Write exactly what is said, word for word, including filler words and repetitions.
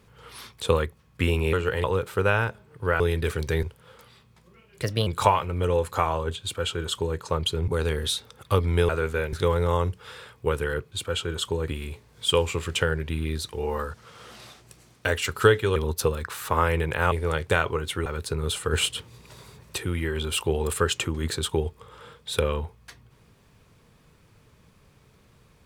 So like being a or any outlet for that, rallying different things. Because being caught in the middle of college, especially at a school like Clemson, where there's a million other things going on, whether especially at a school like the social fraternities or extracurricular, able to like find an out, anything like that, but it's really it's in those first two years of school, the first two weeks of school. So